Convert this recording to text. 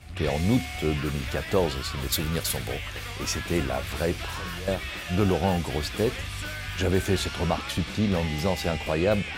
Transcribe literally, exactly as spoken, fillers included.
Et en août deux mille quatorze, si mes souvenirs sont bons, et c'était la vraie première de Laurent en grosse tête, j'avais fait cette remarque subtile en disant « c'est incroyable,